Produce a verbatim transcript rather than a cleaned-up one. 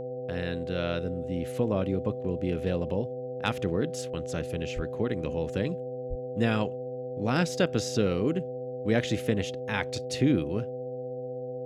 and uh, then the full audiobook will be available afterwards once I finish recording the whole thing. Now, last episode, we actually finished Act two,